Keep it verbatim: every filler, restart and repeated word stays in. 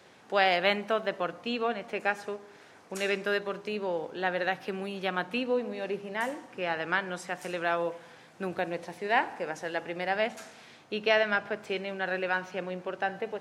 pues eventos deportivos, en este caso un evento deportivo, la verdad es que muy llamativo y muy original, que además no se ha celebrado nunca en nuestra ciudad, que va a ser la primera vez, y que además pues tiene una relevancia muy importante, pues